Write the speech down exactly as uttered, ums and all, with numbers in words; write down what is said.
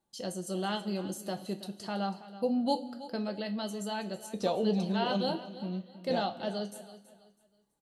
Also Solarium ist dafür totaler Humbug, können wir gleich mal so sagen. Das Ja, kostet oben die hin, Haare. unten. Hm. Genau, Ja. also es